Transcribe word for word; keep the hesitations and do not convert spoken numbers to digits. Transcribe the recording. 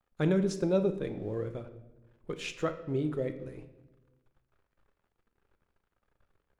I noticed another thing, moreover, which struck me greatly.